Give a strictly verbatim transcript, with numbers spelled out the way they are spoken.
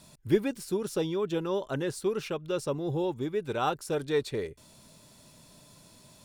વિવિધ સુર સંયોજનો અને સુર શબ્દસમૂહો વિવિધ રાગ સર્જે છે.